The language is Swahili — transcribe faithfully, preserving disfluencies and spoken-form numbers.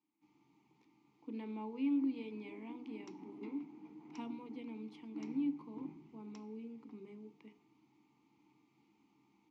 Kuna mawingu yenye rangi ya bluu pamoja na mchanganyiko wa mawingu meupe.